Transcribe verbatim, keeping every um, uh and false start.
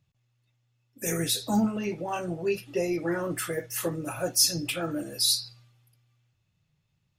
There is only one weekday round trip from the Hudson terminus.